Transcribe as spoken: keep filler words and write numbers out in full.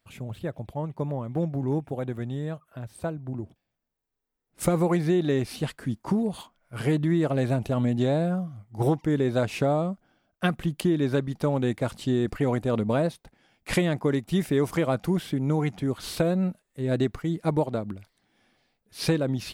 Cherchons aussi à comprendre comment un bon boulot pourrait devenir un sale boulot. Favoriser les circuits courts, réduire les intermédiaires, grouper les achats, impliquer les habitants des quartiers prioritaires de Brest, créer un collectif et offrir à tous une nourriture saine et à des prix abordables. C'est la mission